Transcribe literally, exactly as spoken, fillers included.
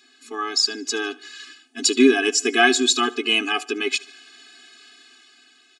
for us, and to and to do that, it's the guys who start the game have to make sure